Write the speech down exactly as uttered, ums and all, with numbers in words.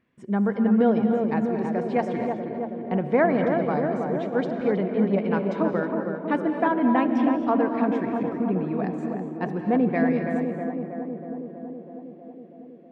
number in the millions, as we discussed yesterday. And a variant of the virus, which first appeared in India in October, has been found in nineteen other countries, including the U S. As with many variants,